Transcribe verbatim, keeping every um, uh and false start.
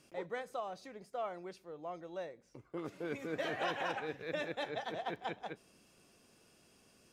Hey, Brent saw a shooting star and wished for longer legs.